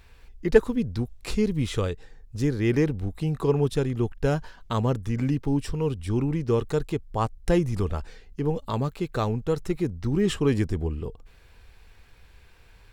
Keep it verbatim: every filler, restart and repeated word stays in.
এটা খুবই দুঃখের বিষয় যে রেলের বুকিং কর্মচারী লোকটা আমার দিল্লি পৌঁছনোর জরুরি দরকারকে পাত্তাই দিল না এবং আমাকে কাউন্টার থেকে দূরে সরে যেতে বলল।